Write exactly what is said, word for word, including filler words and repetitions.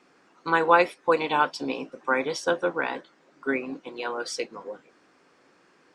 My wife pointed out to me the brightest of the red, green, and yellow signal light.